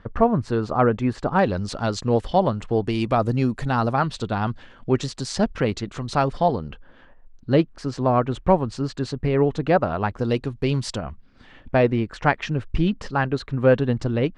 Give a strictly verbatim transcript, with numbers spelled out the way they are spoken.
Provinces are reduced to islands, as North Holland will be by the new Canal of Amsterdam, which is to separate it from South Holland. Lakes as large as provinces disappear altogether, like the Lake of Beemster. By the extraction of peat, land is converted into lakes,